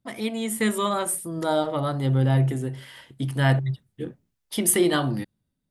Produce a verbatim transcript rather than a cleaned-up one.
En iyi sezon aslında falan diye böyle herkesi ikna etmeye çalışıyor. Kimse inanmıyor.